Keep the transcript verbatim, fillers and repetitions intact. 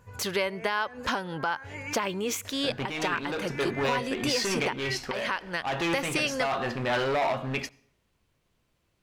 ꯔꯦꯁꯇꯨꯔꯦꯟꯗ ꯐꯪꯕ ꯆꯥꯏꯅꯤꯁꯀꯤ ꯑꯆꯥ ꯑꯊꯛꯀꯤ ꯀ꯭ꯋꯥꯂꯤꯇꯤ ꯑꯁꯤꯗ ꯑꯩꯍꯥꯛꯅ ꯇꯁꯦꯡꯅ